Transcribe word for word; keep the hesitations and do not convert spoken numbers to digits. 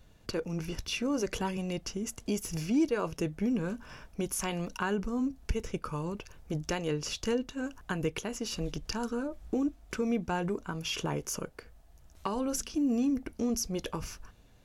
Der virtuose Klarinettist ist wieder auf der Bühne mit seinem Album Petrichord mit Daniel Stelter an der klassischen Gitarre und Tommy Baldo am Schlagzeug. Orlowski nimmt uns mit auf